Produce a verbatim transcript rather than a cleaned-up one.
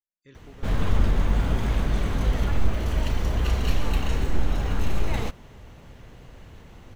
El jugador